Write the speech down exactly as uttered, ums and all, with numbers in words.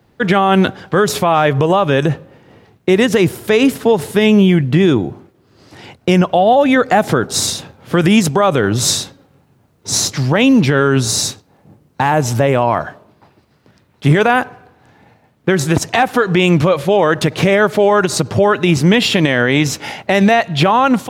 John, verse five, beloved, it is a faithful thing you do. In all your efforts for these brothers, strangers as they are. Do you hear that? There's this effort being put forward to care for, to support these missionaries, and that John